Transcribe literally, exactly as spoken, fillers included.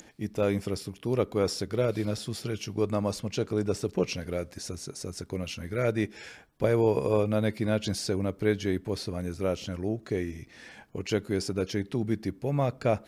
i ta infrastruktura koja se gradi, na svu sreću godinama smo čekali da se počne graditi, sad se, sad se konačno i gradi, pa evo na neki način se unapređuje i poslovanje zračne luke i očekuje se da će i tu biti pomaka.